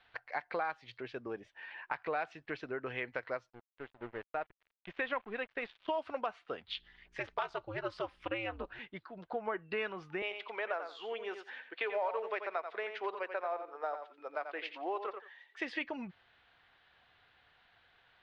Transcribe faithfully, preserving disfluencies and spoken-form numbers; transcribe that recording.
a classe de torcedores, a classe de torcedor do Hamilton, a classe de torcedor do Verstappen, que seja uma corrida que vocês sofram bastante. Vocês passam a corrida sofrendo e com, com mordendo os dentes, comendo as unhas, porque uma hora um vai estar na frente, o outro vai estar na, na, na frente do outro. Que vocês ficam